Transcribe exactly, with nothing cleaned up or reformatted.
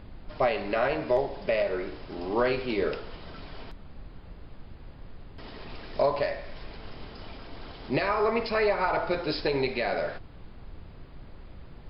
by a nine volt battery right here. Okay, now let me tell you how to put this thing together.